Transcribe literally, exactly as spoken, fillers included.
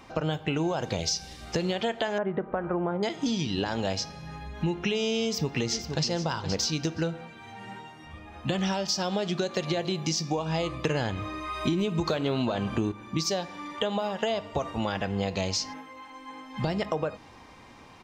pernah keluar guys. Ternyata tangga di depan rumahnya hilang guys. Muklis, Muklis, kasihan banget sih hidup lo. Dan hal sama juga terjadi di sebuah hidran. Ini bukannya membantu, bisa tambah repot pemadamnya guys. Banyak obat